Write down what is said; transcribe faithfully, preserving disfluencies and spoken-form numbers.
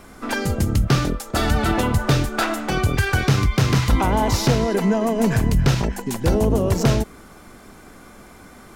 I should have known your love was on.